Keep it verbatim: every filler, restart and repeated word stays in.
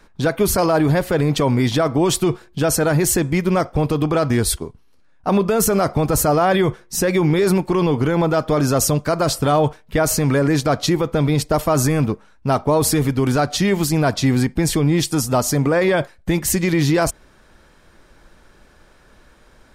já que o salário referente ao mês de agosto já será recebido na conta do Bradesco. A mudança na conta salário segue o mesmo cronograma da atualização cadastral que a Assembleia Legislativa também está fazendo, na qual os servidores ativos, inativos e pensionistas da Assembleia têm que se dirigir a